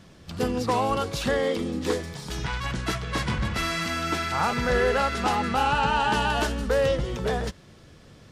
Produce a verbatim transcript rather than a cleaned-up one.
I'm gonna change it. I made up my mind, baby.